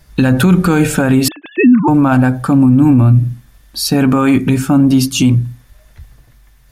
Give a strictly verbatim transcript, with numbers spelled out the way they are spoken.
La turkoj faris senhoma la komunumon, serboj refondis ĝin.